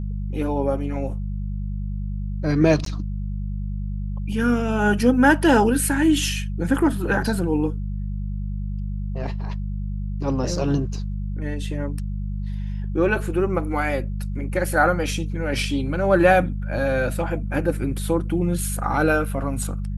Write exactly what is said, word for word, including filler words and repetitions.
ايه هو بقى؟ مين هو؟ آه، مات. يا جون مات ولسه عايش؟ انا فاكره اعتزل والله. يلا اسألني ايوه. انت. ماشي يا عم. بيقول لك في دور المجموعات من كأس العالم ألفين واتنين وعشرين، من هو اللاعب آه صاحب هدف انتصار تونس على فرنسا؟